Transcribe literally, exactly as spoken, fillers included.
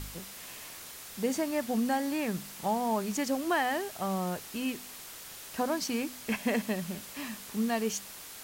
내 생의 봄날님, 어, 이제 정말, 어, 이 결혼식, 봄날의 시,